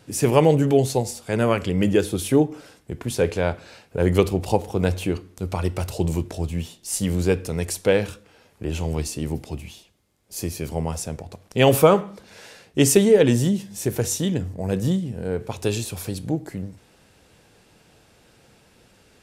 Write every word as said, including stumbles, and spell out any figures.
C'est vraiment du bon sens, rien à voir avec les médias sociaux, mais plus avec, la, avec votre propre nature. Ne parlez pas trop de votre produit. Si vous êtes un expert, les gens vont essayer vos produits. C'est vraiment assez important. Et enfin, essayez, allez-y, c'est facile, on l'a dit, euh, partagez sur Facebook une